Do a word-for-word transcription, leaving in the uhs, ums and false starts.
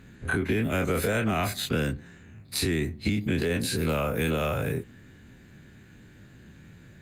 købe ind, og jeg var færdig med aftensmaden til Heat med dans, eller, eller